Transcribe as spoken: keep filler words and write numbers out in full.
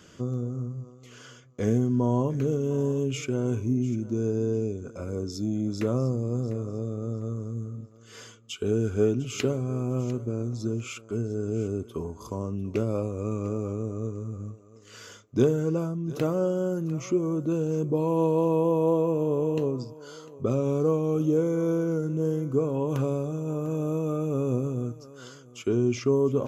امام شهید عزیزم چهل شب از عشق تو خواندم، دلم تنگ شده باز برای نگاهت، چه شد